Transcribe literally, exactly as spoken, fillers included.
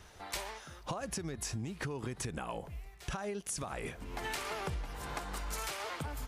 Heute mit Nico Rittenau. Teil zwei.